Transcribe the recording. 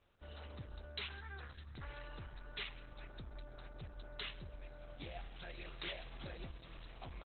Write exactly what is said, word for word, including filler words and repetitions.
Yeah, player, yeah, player.